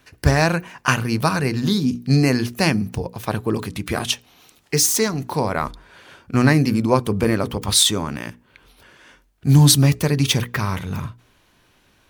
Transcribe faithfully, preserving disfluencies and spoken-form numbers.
per arrivare lì nel tempo a fare quello che ti piace. E se ancora non hai individuato bene la tua passione, non smettere di cercarla.